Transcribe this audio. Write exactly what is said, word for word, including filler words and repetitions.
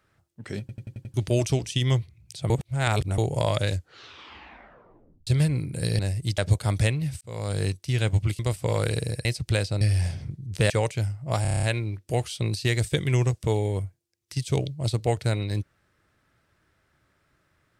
Okay. Du kan bruge to timer, som har jeg aldrig på, og øh, simpelthen øh, I er på kampagne for øh, de republikanere for øh, senatorpladserne øh, ved Georgia, og han brugte sådan cirka fem minutter på de to, og så brugte han en